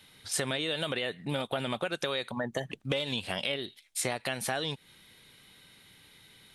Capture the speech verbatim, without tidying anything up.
Se me ha ido el nombre, ya- me- cuando me acuerdo te voy a comentar. Bellingham, él se ha cansado